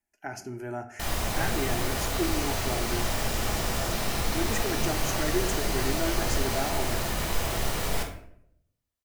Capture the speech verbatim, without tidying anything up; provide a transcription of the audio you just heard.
Aston Villa at the Emirates in North London. We're just going to jump straight into it really, no messing about on it.